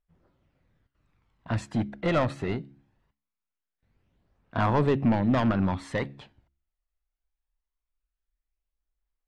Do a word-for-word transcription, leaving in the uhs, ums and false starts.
Un slip élancé, un revêtement normalement sec,